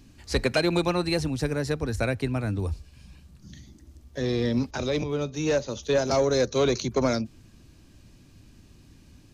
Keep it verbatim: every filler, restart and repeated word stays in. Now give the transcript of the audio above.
Secretario, muy buenos días y muchas gracias por estar aquí en Marandúa. Eh, Arley, muy buenos días a usted, a Laura y a todo el equipo de Marandúa.